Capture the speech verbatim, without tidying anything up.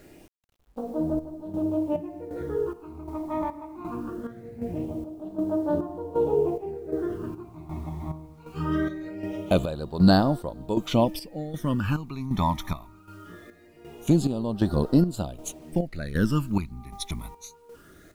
Available now from bookshops or from helbling dot com. Physiological insights for players of wind instruments.